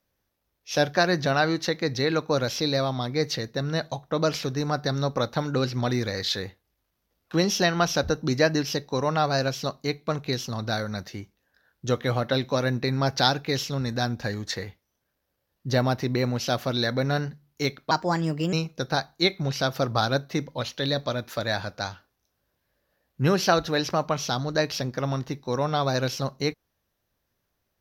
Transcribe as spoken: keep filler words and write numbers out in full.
સરકારે જણાવ્યું છે કે જે લોકો રસી લેવા માંગે છે તેમને ઓક્ટોબર સુધીમાં તેમનો પ્રથમ ડોઝ મળી રહેશે. ક્વીન્સલેન્ડમાં સતત બીજા દિવસે કોરોના વાયરસનો એક પણ કેસ નોંધાયો નથી. જોકે હોટલ ક્વોરન્ટીનમાં ચાર કેસનું નિદાન થયું છે, જેમાંથી બે મુસાફર લેબનન, એક પાપુઆ ન્યૂ ગિની તથા એક મુસાફર ભારતથી ઓસ્ટ્રેલિયા પરત ફર્યા હતા. ન્યૂ સાઉથ વેલ્સમાં પણ સામુદાયિક સંક્રમણથી કોરોના વાયરસનો એક